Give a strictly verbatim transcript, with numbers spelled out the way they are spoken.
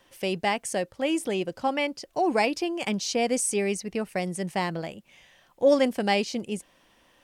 feedback, so please leave a comment or rating and share this series with your friends and family. All information is